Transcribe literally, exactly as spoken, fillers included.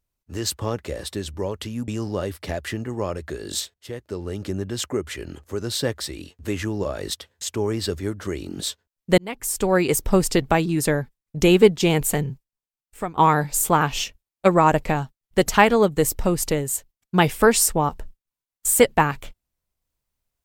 This podcast is brought to you by Life Captioned Eroticas. Check the link in the description for the sexy, visualized stories of your dreams. The next story is posted by user David Jansen from r slash erotica. The title of this post is My First Swap. Sit back